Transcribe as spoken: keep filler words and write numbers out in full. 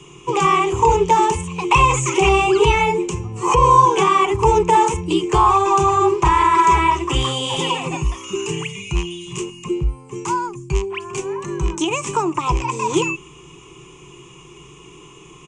Jugar juntos es genial. Jugar juntos y compartir. ¿Quieres compartir?